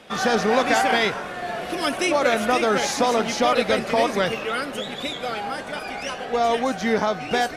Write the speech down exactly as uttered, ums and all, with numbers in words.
He says, look Listen, at me. Come on, deep what breath, another breath. solid Listen, shot he got caught with. Well, would you have bet